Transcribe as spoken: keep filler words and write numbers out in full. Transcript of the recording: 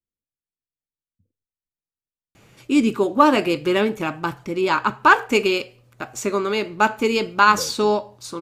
Io dico, guarda che veramente la batteria, a parte che secondo me batterie e Beh, sì. basso sono